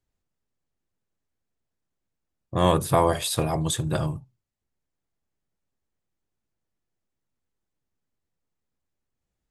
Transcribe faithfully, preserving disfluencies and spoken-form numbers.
اه، دفاع وحش صراحة الموسم ده أوي.